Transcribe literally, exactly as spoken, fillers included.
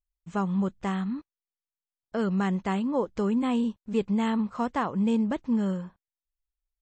Vòng một tám. Ở màn tái ngộ tối nay, Việt Nam khó tạo nên bất ngờ.